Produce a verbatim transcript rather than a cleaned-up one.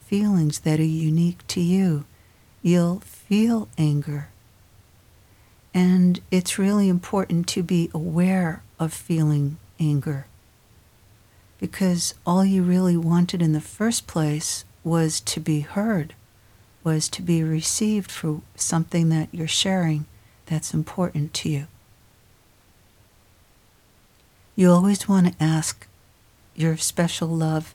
feelings that are unique to you. You'll feel anger. And it's really important to be aware of feeling anger, because all you really wanted in the first place was to be heard, was to be received for something that you're sharing that's important to you. You always want to ask your special love